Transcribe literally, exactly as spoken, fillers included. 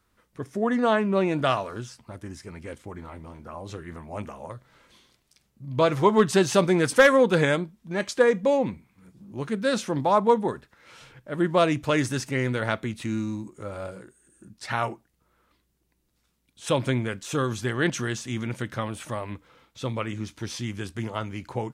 for forty-nine million dollars. Not that he's going to get forty-nine million dollars or even one dollar. But if Woodward says something that's favorable to him, next day, boom. Look at this from Bob Woodward. Everybody plays this game. They're happy to uh, tout something that serves their interests, even if it comes from somebody who's perceived as being on the, quote,